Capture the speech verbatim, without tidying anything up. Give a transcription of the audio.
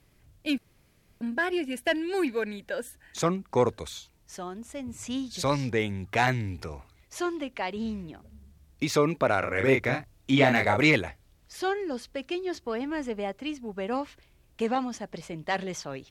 Y son varios y están muy bonitos. Son cortos. Son sencillos. Son de encanto. Son de cariño. Y son para Rebeca y Ana Gabriela. Son los pequeños poemas de Beatriz Buberov que vamos a presentarles hoy.